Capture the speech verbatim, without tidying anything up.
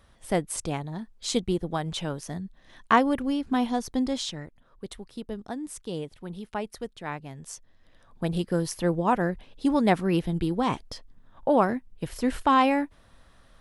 said Stana, should be the one chosen, I would weave my husband a shirt which will keep him unscathed when he fights with dragons. When he goes through water, he will never even be wet. Or, if through fire,